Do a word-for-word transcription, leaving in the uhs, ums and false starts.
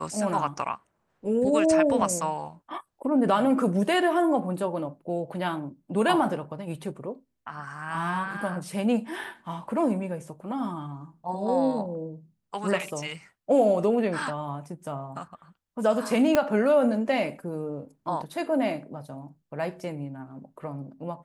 쓴 것 어머나. 같더라. 곡을 잘 오. 뽑았어. 그런데 어. 나는 그 무대를 하는 거 본 적은 없고, 그냥 노래만 어. 들었거든, 유튜브로. 아, 그러니까 아, 제니, 아, 그런 의미가 있었구나. 어, 오, 너무 몰랐어. 재밌지. 어, 너무 재밌다, 진짜. 그래서 나도 제니가 별로였는데, 그, 아무튼 어, 최근에, 맞아. 라이브 제니나 뭐 그런 음악